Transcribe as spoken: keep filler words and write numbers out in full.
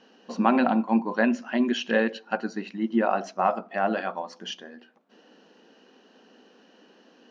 Aus Mangel an Konkurrenz eingestellt, hatte sich Lydia als wahre Perle herausgestellt.